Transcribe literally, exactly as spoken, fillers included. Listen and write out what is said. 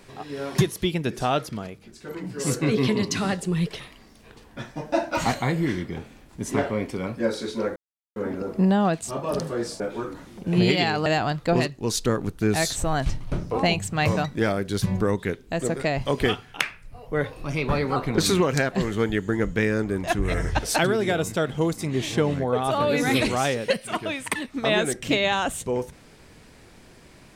Yeah. You could speak into Todd's mic. It's coming through. Speak into Todd's mic. I, I hear you good. It's yeah. not going to them? Yes, it's not going to them. No, it's... How about a Vice Network? Maybe. Yeah, like that one. Go we'll, ahead. We'll start with this. Excellent. Oh. Thanks, Michael. Oh, yeah, I just broke it. That's okay. Okay. Where, well, hey, while you're working this is what happens when you bring a band into a, a I really got to start hosting this show more it's often. This right. is a riot. It's always mass chaos. Both